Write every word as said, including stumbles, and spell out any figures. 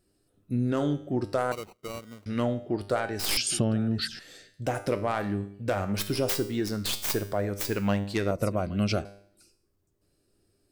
não cortar, não cortar esses sonhos dá trabalho, dá, mas tu já sabias antes de ser pai ou de ser mãe que ia dar trabalho, não já?